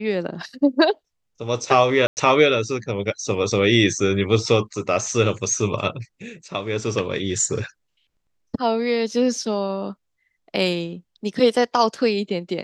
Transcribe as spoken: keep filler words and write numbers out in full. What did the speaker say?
越了。怎么超越？超越了是可不可什么什么意思？你不是说只答是和不是吗？超越是什么意思？超越就是说，哎，你可以再倒退一点点，